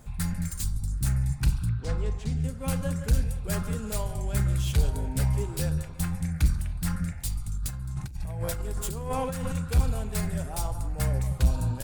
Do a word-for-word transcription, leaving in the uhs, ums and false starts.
When you treat your brother good, when you know when you shouldn't make it left. And when you throw away the gun and then you have more fun.